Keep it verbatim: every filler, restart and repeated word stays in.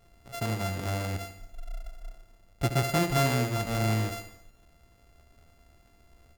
Sorry about the noise. Because sometimes that noise